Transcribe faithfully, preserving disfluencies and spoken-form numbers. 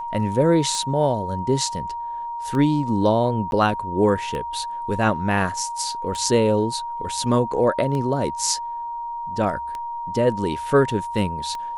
and very small and distant, three long black warships without masts or sails or smoke or any lights. Dark, deadly, furtive things